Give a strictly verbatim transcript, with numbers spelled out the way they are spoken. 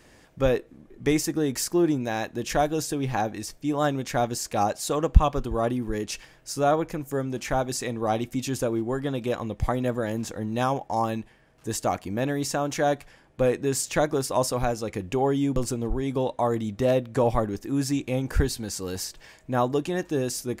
But basically excluding that, the track list that we have is Feline with Travis Scott, Soda Pop with Roddy Ricch. So that would confirm the Travis and Roddy features that we were going to get on The Party Never Ends are now on this documentary soundtrack. But this track list also has like Adore You, Bills in the Regal, Already Dead, Go Hard with Uzi, and Christmas List. Now looking at this, the